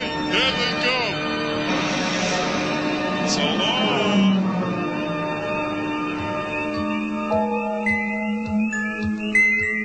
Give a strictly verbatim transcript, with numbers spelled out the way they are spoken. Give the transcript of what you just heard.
Here they go. So long.